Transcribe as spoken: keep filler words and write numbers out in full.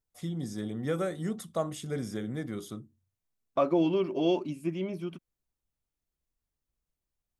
film izleyelim ya da YouTube'dan bir şeyler izleyelim. Ne diyorsun? Aga olur, o izlediğimiz YouTube